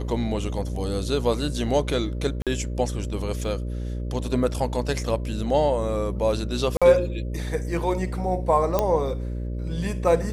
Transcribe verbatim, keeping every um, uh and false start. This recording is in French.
Comme moi je compte voyager, vas-y dis-moi quel, quel pays tu penses que je devrais faire. Pour te mettre en contexte rapidement, euh, bah j'ai déjà fait... Euh, ironiquement parlant, euh, l'Italie